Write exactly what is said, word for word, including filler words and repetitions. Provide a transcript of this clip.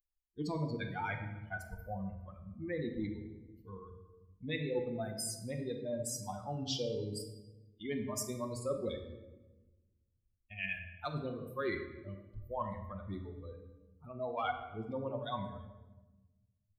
You're talking to the guy who has performed in front of many people for many open mics, many events, my own shows, even busking on the subway. And I was never afraid of performing in front of people, but I don't know why. There's no one around me.